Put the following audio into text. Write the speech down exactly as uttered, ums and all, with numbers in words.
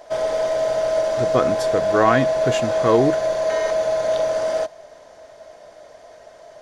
the button to the right, push and hold.